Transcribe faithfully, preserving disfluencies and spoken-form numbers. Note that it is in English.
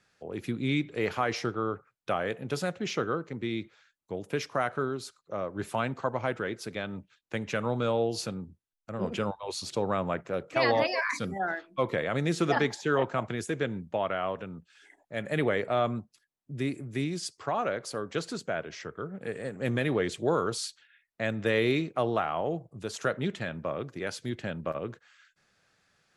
If you eat a high sugar diet, it doesn't have to be sugar, it can be goldfish crackers, uh, refined carbohydrates. Again, think General Mills, and I don't know, General Mills is still around, like uh, Kellogg's. Yeah, and okay, I mean, these are the yeah. big cereal companies. They've been bought out, and and anyway, um, the these products are just as bad as sugar, in, in many ways worse, and they allow the strep mutan bug, the S mutan bug,